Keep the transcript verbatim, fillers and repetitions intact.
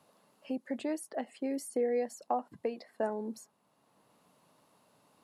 He produced a few serious offbeat films.